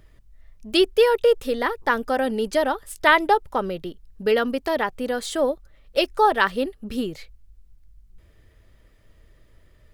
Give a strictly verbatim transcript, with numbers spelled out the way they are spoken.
ଦ୍ୱିତୀୟଟି ଥିଲା ତାଙ୍କର ନିଜର ଷ୍ଟାଣ୍ଡ-ଅପ୍ କମେଡି ବିଳମ୍ବିତ ରାତିର ଶୋ 'ଏକ ରାହିନ୍ ଭିର୍' ।